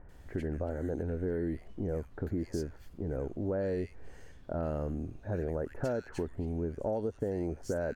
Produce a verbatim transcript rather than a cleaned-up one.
environment in a very, you know, cohesive, you know, way. Um, having a light touch, working with all the things that